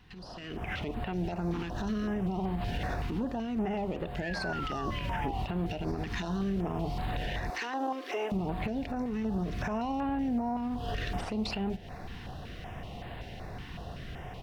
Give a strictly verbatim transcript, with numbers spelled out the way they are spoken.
Would I marry the president? Camo, camo, killed away, camo, sim slam.